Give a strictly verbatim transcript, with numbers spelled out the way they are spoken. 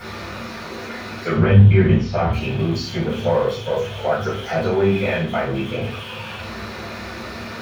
The red-bearded Saki moves through the forest both quadrupedally and by leaping.